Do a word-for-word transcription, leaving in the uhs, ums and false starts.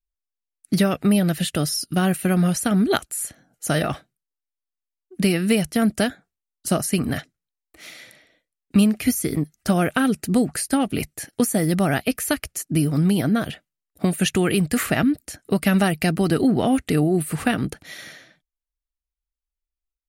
Jag menar förstås varför de har samlats, sa jag. Det vet jag inte, sa Signe. Min kusin tar allt bokstavligt och säger bara exakt det hon menar. Hon förstår inte skämt och kan verka både oartig och oförskämd.